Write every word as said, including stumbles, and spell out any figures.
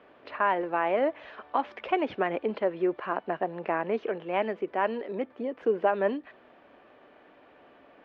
Weil oft kenne ich meine Interviewpartnerinnen gar nicht und lerne sie dann mit dir zusammen